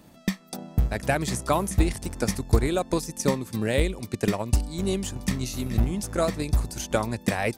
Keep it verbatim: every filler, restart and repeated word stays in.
Wegen dem ist es ganz wichtig, dass du die Gorilla-Position auf dem Rail und bei der Landung einnimmst und deine Ski im neunzig Grad Winkel zur Stange dreht